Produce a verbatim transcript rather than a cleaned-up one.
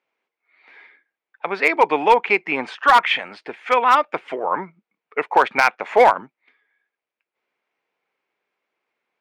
I was able to locate the instructions to fill out the form, of course not the form,